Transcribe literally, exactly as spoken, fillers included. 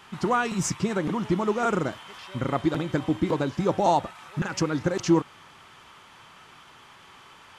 Twice queda en el último lugar. Rápidamente el pupilo del tío Bob, Nacho en el Treasure.